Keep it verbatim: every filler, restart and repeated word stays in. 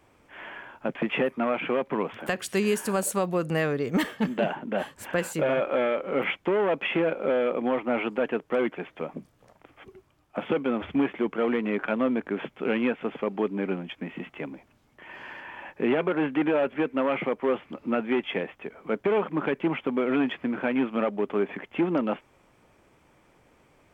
отвечать на ваши вопросы. Так что есть у вас свободное время. Да, да. Спасибо. Что вообще можно ожидать от правительства? Особенно в смысле управления экономикой в стране со свободной рыночной системой. Я бы разделил ответ на ваш вопрос на две части. Во-первых, мы хотим, чтобы рыночный механизм работал эффективно, на